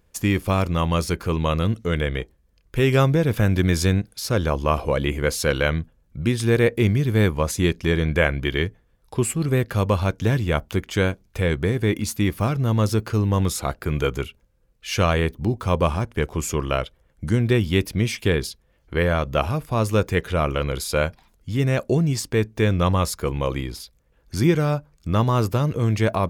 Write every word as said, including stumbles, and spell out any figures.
İstiğfar namazı kılmanın önemi. Peygamber Efendimizin sallallahu aleyhi ve sellem bizlere emir ve vasiyetlerinden biri, kusur ve kabahatler yaptıkça tevbe ve istiğfar namazı kılmamız hakkındadır. Şayet bu kabahat ve kusurlar günde yetmiş kez veya daha fazla tekrarlanırsa, yine o nispette namaz kılmalıyız. Zira namazdan önce abdest